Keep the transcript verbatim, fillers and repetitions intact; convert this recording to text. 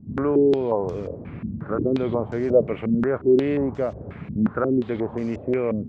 Blue, tratando de conseguir la personalidad jurídica, un trámite que se inició